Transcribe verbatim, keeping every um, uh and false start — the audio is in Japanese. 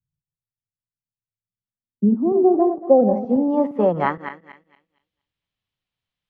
日本語学校の新入生が